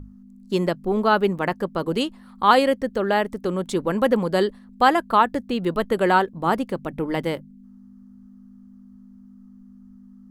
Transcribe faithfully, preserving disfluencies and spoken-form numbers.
இந்தப் பூங்காவின் வடக்குப் பகுதி ஆயிரத்து தொள்ளாயிரத்து தொண்ணூற்றி ஒன்பது முதல் பல காட்டுத்தீ விபத்துகளால் பாதிக்கப்பட்டுள்ளது.